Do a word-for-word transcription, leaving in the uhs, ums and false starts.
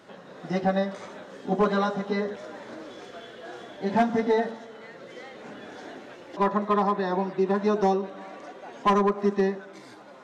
যেখানে উপজেলা থেকে এখান থেকে গঠন করা হবে এবং বিভাগীয় দল পরবর্তীতে